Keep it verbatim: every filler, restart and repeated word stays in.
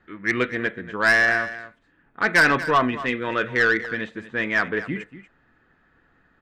we're looking at the draft. I got no problem you saying we're going to let Harry finish this thing out, but if you